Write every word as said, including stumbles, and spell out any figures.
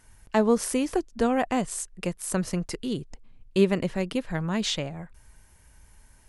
I will see that Dora S gets something to eat, even if I give her my share.